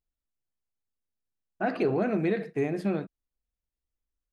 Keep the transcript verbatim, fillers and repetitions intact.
Ah, qué bueno, mira que te den eso.